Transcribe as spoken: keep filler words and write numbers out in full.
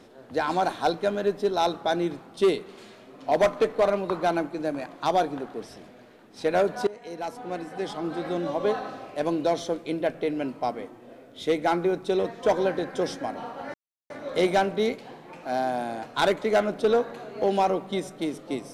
যে আমার হালকা মেরেছে লাল পানির চেয়ে ওভারটেক করার মতো গান কিন্তু আমি আবার কিন্তু করছি। সেটা হচ্ছে এই রাজকুমারীতে সংযোজন হবে এবং দর্শক এন্টারটেনমেন্ট পাবে। সেই গানটি হচ্ছিল চকলেটের চশমার। এই গানটি আরেকটি গান হচ্ছিল ও মারো কিস কিস কিস।